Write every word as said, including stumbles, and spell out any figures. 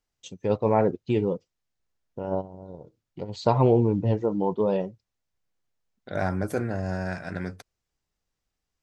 عشان في أرقام أعلى بكتير دلوقتي. ف أنا الصراحة مؤمن بهذا الموضوع يعني. عامة آه، أنا